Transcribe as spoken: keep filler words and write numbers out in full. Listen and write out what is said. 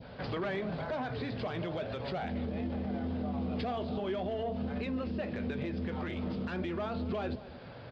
The rain, perhaps he's trying to wet the track. Charles Sawyer Hall in the second of his Capri. Andy Rouse drives